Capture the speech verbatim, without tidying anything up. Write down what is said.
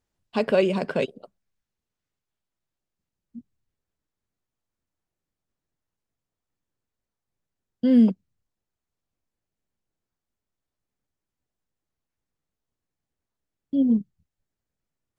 还可以，还可以。嗯嗯